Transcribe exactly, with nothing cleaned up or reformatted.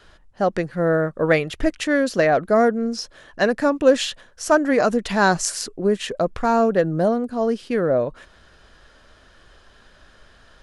helping her arrange pictures, lay out gardens, and accomplish sundry other tasks which a proud and melancholy hero